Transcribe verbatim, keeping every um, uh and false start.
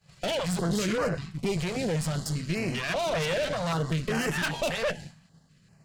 Oh, for sure. Big anyways on T V. Yeah. Oh, yeah. A lot of big guys.